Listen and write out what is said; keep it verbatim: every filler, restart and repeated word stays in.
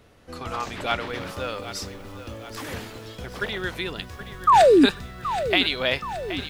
Konami got away with those. They're pretty revealing. Pretty revealing. Anyway, anyway.